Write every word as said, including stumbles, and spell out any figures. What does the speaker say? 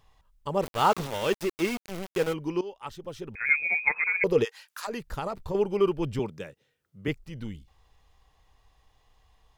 আমার রাগ হয় যে এই টিভি চ্যানেলগুলো আশেপাশের বদলে খালি খারাপ খবরগুলোর উপর জোর দেয়। ব্যক্তি দুই